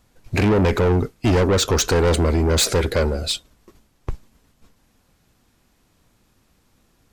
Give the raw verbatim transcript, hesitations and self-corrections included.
Río Mekong y aguas costeras marinas cercanas.